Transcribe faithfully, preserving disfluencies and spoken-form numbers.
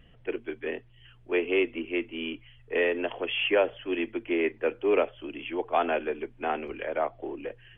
تر ببه و هدي هدي نخوشيا سوري بقيت دردورة سوري جوقعنا للبنان والعراق